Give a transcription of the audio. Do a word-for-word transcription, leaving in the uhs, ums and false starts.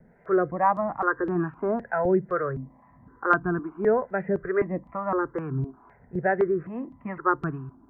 Col·laborava a la cadena SER a Hoy por Hoy. A la televisió va ser el primer director de l'A P M i va dirigir Qui els va parir.